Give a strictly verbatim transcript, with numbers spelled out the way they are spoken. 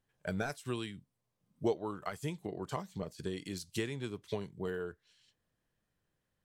And that's really what we're, I think what we're talking about today is getting to the point where